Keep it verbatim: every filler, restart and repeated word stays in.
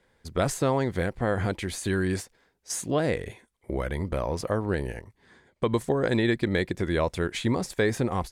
His best-selling Vampire Hunter series, Slay, wedding bells are ringing. But before Anita can make it to the altar, she must face an obstacle.